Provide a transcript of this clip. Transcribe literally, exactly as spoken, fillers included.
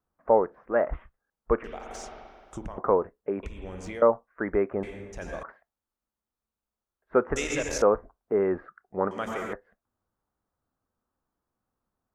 forward slash ButcherBox. Coupon code A P ten, free bacon, ten bucks. So today's episode is one of my favorites.